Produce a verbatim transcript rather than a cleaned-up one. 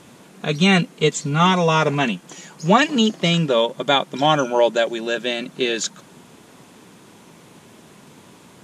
Again, it's not a lot of money. One neat thing, though, about the modern world that we live in is